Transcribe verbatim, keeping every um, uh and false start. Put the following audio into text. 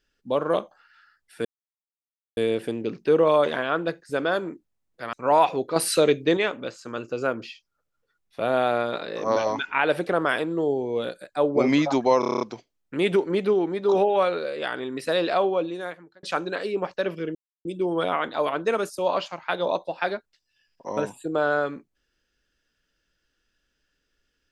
بره في في انجلترا. يعني عندك زمان كان راح وكسر الدنيا بس ما التزمش. ف اه على فكره مع انه اول وميدو برضه ميدو ميدو ميدو هو يعني المثال الاول لينا. احنا ما كانش عندنا اي محترف غير ميدو يعني، او عندنا بس هو اشهر حاجه واقوى حاجه. اه بس ما